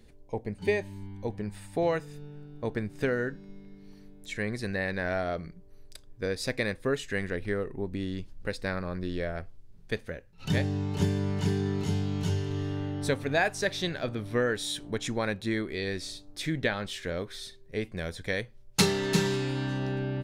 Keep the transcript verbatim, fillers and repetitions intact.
open fifth, open fourth, open third strings, and then um, the second and first strings right here will be pressed down on the uh, fifth fret. Okay. So for that section of the verse, what you want to do is two downstrokes, eighth notes, okay?